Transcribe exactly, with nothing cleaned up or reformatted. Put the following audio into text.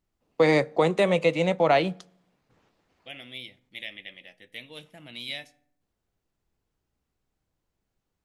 Pues cuénteme qué tiene por ahí. Bueno, Milla, mira, mira, mira, te tengo estas manillas